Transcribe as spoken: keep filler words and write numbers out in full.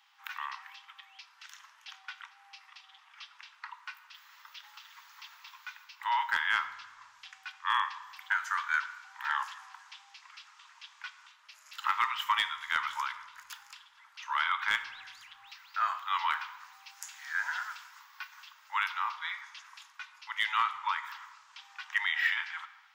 Oh, okay, yeah. Mm, that's real good. Yeah. I thought it was funny that the guy was like, "Is Rye okay?" No. And I'm like, "Yeah? Would it not be? Would you not, like, give me shit if